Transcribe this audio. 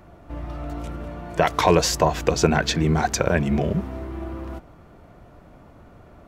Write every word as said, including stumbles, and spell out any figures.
that color stuff doesn't actually matter anymore.